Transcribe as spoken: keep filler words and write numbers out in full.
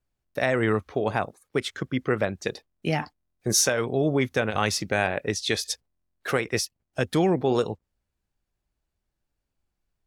area of poor health, which could be prevented. Yeah. And so all we've done at Icy Bear is just create this adorable little